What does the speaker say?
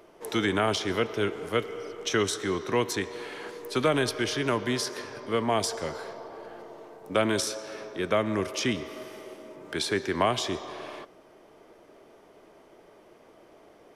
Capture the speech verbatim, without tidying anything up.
Tudi naši vrte, vrtčevski otroci so danes prišli na obisk v maskah. Danes je dan norčij. Pri sveti maši